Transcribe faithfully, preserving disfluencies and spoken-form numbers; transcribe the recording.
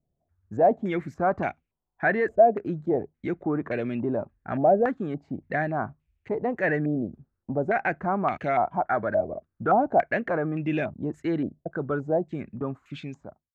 Zakin ya fusata har ya tsaga igiyar ya kori ƙaramin dilan, amma zakin ya ce, ɗana, kai ɗan ƙarami ne, ba za a kama ka har abada ba. Don haka ɗan ƙaramin dilan ya tsere, aka bar zakin don fushinsa.